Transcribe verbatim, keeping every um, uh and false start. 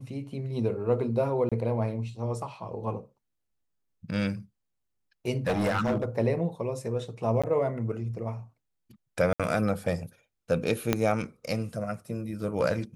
في تيم ليدر، الراجل ده هو اللي كلامه هيمشي سواء صح او غلط. امم. انت طب يا مش عم. عاجبك كلامه، خلاص يا باشا اطلع بره واعمل بروجكت لوحدك. تمام، انا فاهم. طب افرض يا عم انت معاك تيم ليدر وقال